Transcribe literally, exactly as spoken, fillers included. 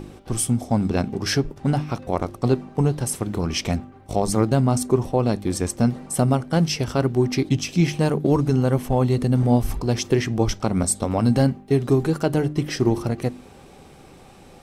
Tursunxon bilan urushib, uni haqorat qilib, uni tasvirga olishgan. Hozirda mazkur holat yuzasidan Samarqand shahar bo'yicha ichki ishlar organlari faoliyatini muvofiqlashtirish boshqarmasi tomonidan tergovga qadar tekshiruv harakat